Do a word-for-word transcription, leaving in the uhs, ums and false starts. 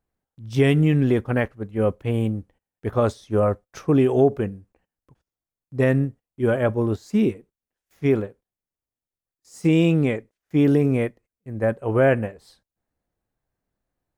genuinely connect with your pain because you are truly open, then you are able to see it, feel it. Seeing it, feeling it in that awareness